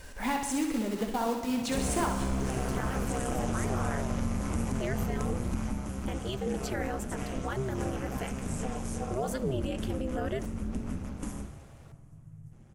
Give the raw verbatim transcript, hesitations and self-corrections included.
Perhaps you committed the foul deeds yourself. Clear film, and even materials up to one millimeter thick. Rules of media can be loaded